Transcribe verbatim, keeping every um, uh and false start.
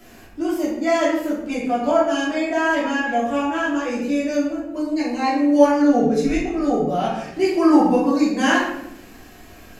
รู้สึกแย่รู้สึกผิดขอโทษมาไม่ได้มาเดี๋ยวคราวหน้ามาอีกทีนึงมึงอย่างไงมึงวนลูปชีวิตมึงลูปเหรอนี่กูลูปกว่ามึงอีกนะ